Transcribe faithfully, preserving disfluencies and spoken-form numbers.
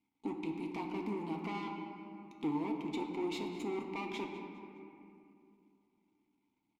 O T P ताका दिवं नाका, तो तुजे पयशे चोरपाक शकता.